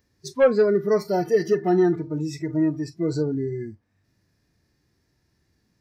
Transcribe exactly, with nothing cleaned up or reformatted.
Использовали просто эти оппоненты, политические оппоненты использовали